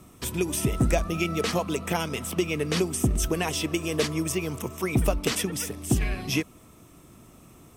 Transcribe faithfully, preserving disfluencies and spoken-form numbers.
Lucid, got me in your public comments, being a nuisance when I should be in a museum for free. Fuck the two cents.